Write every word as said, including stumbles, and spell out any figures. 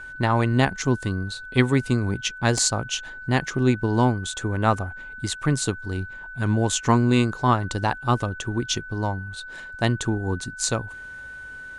Now in natural things, everything which, as such, naturally belongs to another is principally and more strongly inclined to that other to which it belongs, than towards itself.